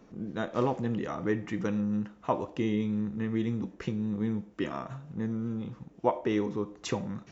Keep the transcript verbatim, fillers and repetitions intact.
like a lot of them they are very driven hardworking then willing to 拼 willing to pia then what pay also chiong